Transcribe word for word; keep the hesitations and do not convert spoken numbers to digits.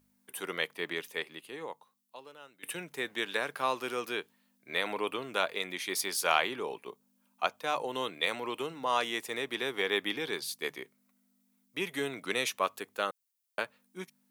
Götürmekte bir tehlike yok. Alınan bütün tedbirler kaldırıldı. Nemrud'un da endişesi zail oldu. Hatta onu Nemrud'un mahiyetine bile verebiliriz dedi. Bir gün güneş battıktan sonra üç